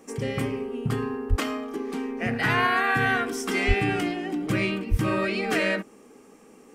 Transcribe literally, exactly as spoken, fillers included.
stay, and I'm still waiting for you.